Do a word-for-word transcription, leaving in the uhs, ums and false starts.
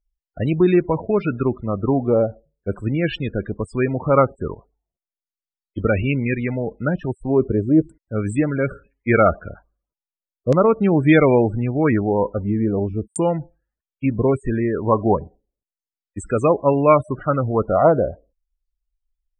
Они были похожи друг на друга, как внешне, так и по своему характеру. Ибрагим, мир ему, начал свой призыв в землях Ирака. Но народ не уверовал в него, его объявили лжецом и бросили в огонь. И сказал Аллах, субханаху ва тааля: